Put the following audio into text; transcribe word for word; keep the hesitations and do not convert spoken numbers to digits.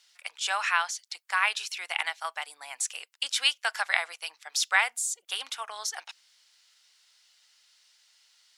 and Joe House to guide you through the N F L betting landscape. Each week, they'll cover everything from spreads, game totals, and